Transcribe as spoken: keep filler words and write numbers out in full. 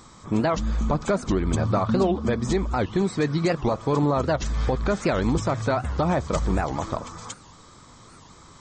Podcast bölümüne daxil ol ve bizim iTunes ve diğer platformlarda podcast yayınımız hakkında daha ətraflı məlumat al.